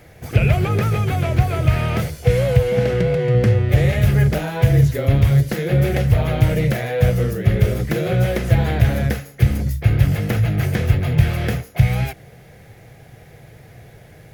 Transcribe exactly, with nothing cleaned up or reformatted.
La, la, la, la, la, la, la, la, la. Everybody's going to the party, have a real good time.